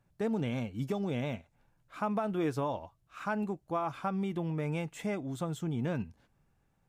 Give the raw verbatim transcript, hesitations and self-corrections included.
때문에 이 경우에 한반도에서 한국과 한미동맹의 최우선 순위는